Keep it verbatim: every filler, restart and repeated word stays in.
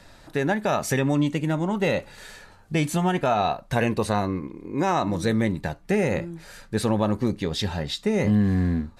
で何かセレモニー的なものででいつの間にかタレントさんがもう前面に立って、うん、でその場の空気を支配して、うん、